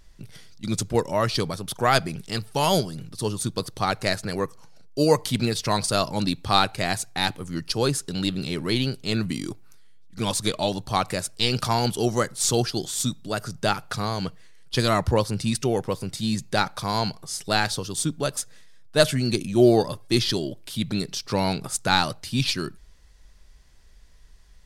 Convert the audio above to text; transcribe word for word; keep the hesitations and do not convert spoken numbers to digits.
You can support our show by subscribing and following the Social Suplex Podcast Network or keeping it strong style on the podcast app of your choice and leaving a rating and review. You can also get all the podcasts and columns over at social suplex dot com. Check out our Pro Wrestling Tees store, pro wrestling tees dot com slash social suplex. That's where you can get your official Keeping It Strong style t-shirt.